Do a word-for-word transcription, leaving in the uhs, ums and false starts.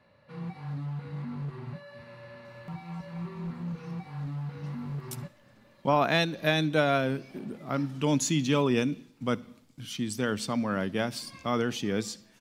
Well, and and uh, I don't see Jillian, but she's there somewhere, I guess. Oh, there she is.